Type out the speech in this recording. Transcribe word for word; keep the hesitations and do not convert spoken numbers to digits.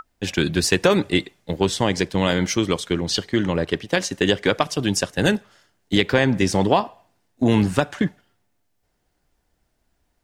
de, de cet homme, et on ressent exactement la même chose lorsque l'on circule dans la capitale, c'est-à-dire qu'à partir d'une certaine heure, il y a quand même des endroits où on ne va plus.